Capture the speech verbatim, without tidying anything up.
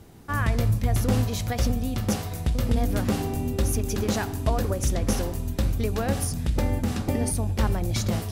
Eine Person, die sprechen liebt. Never. C'était déjà always like so. Les words ne sont pas meine Stärke.